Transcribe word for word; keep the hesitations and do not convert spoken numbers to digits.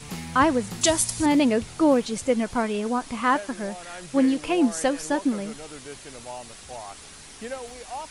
I was just planning a gorgeous dinner party I want to have for her when you came so suddenly.